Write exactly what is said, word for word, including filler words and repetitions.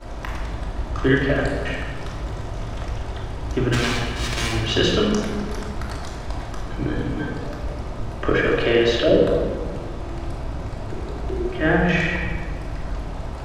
Clear cache. Give it a your system. And then push OK to start. Cache.